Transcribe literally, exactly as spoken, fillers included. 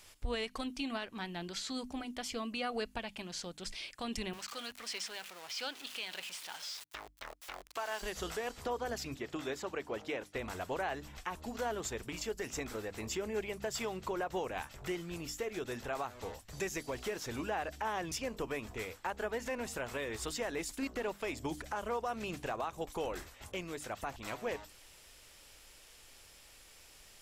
puede continuar mandando su documentación vía web para que nosotros continuemos con el proceso de aprobación y queden registrados. Para resolver todas las inquietudes sobre cualquier tema laboral, acuda a los servicios del Centro de Atención y Orientación Colabora del Ministerio del Trabajo, desde cualquier celular al ciento veinte, a través de nuestras redes sociales, Twitter o Facebook, arroba Mintrabajocol, en nuestra página web